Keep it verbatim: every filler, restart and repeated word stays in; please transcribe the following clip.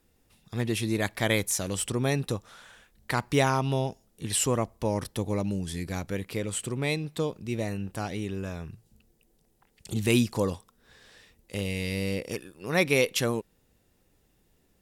a me piace dire accarezza lo strumento, capiamo il suo rapporto con la musica, perché lo strumento diventa il, il veicolo. E non è che c'è un,